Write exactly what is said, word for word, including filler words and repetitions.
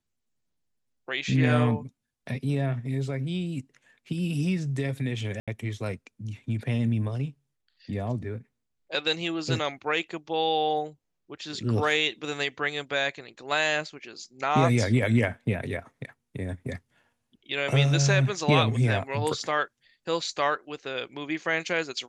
ratio. Yeah, yeah. It's like he he he's the definition of actor. He's like, you paying me money? Yeah, I'll do it. And then he was in Unbreakable, which is Ugh. great. But then they bring him back in Glass, which is not. Yeah, yeah, yeah, yeah, yeah, yeah, yeah, yeah. You know what I mean? Uh, this happens a lot yeah, with yeah. him, where he'll start he'll start with a movie franchise that's